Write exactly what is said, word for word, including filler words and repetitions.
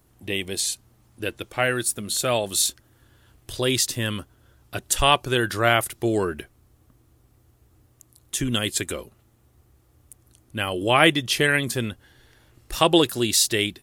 Davis, that the Pirates themselves placed him atop their draft board two nights ago. Now, why did Cherington publicly state